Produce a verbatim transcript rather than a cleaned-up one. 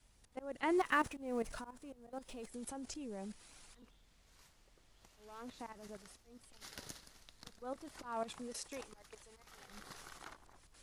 They would end the afternoon with coffee and little cakes in some tea room, and the long shadows of the spring sunset, with wilted flowers from the street markets in their hands.